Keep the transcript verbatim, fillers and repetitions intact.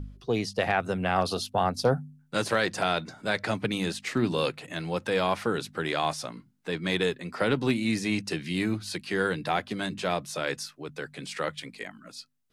pleased to have them now as a sponsor. That's right, Todd. That company is TrueLook, and what they offer is pretty awesome. They've made it incredibly easy to view, secure, and document job sites with their construction cameras.